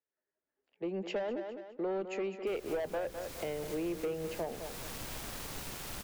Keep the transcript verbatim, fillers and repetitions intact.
Lin Chen, Law Tree Gate Roberts and Wee Beng Chong.